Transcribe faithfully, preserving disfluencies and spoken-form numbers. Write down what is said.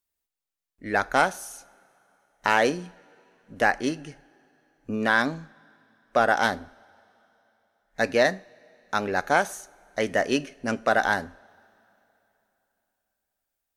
Lakas ay daig ng paraan. Again, ang lakas ay daig ng paraan.